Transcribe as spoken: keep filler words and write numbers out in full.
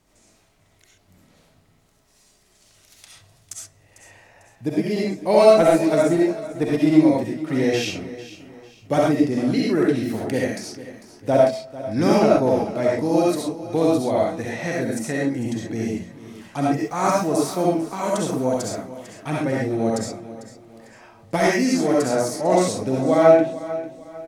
The beginning, all has, has been the beginning of the creation, but they deliberately forget that long ago, by God's, God's word, the heavens came into being, and the earth was formed out of water and by the water. By these waters also the world